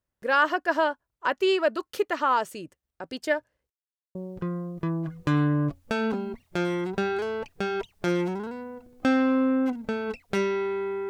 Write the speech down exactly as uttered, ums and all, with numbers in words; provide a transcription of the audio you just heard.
ग्राहकः अतीव दुःखितः आसीत्, अपि च